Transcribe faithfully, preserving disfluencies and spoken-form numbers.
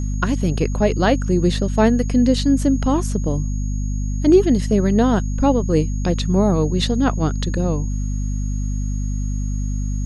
I think it quite likely we shall find the conditions impossible. And even if they were not, probably by tomorrow we shall not want to go.